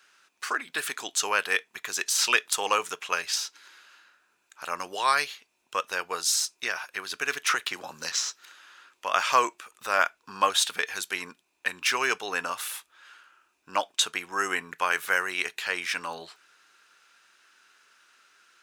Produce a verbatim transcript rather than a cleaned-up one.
pretty difficult to edit because it slipped all over the place. I don't know why, but there was, yeah, it was a bit of a tricky one, this. But I hope that most of it has been enjoyable enough not to be ruined by very occasional